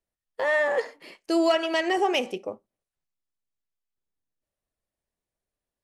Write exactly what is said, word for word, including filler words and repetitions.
Ah, ¿tu animal no es doméstico?